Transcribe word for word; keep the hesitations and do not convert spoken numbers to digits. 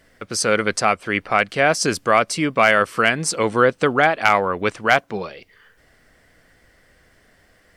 Episode of A Top three Podcast is brought to you by our friends over at The Rat Hour with Rat Boy.